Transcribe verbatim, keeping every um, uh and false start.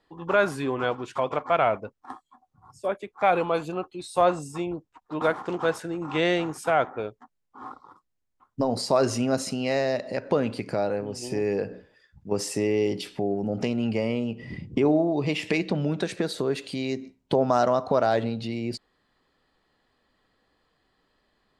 do Brasil, né? Buscar outra parada. Só que, cara, imagina tu ir sozinho, lugar que tu não conhece ninguém, saca? Não, sozinho assim é, é punk, cara. Uhum. Você, você, tipo, não tem ninguém. Eu respeito muito as pessoas que tomaram a coragem de